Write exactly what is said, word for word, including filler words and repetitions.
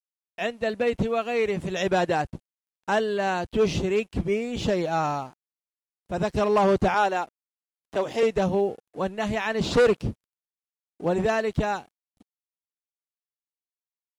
عند البيت وغيره في العبادات ألا تشرك بي شيئا. فذكر الله تعالى توحيده والنهي عن الشرك، ولذلك